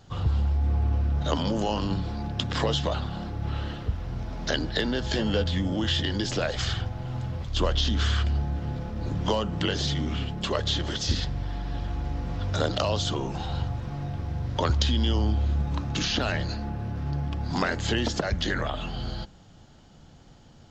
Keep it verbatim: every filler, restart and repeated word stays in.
and move on to prosper. And anything that you wish in this life to achieve, God bless you to achieve it. And also continue to shine, my three-star general.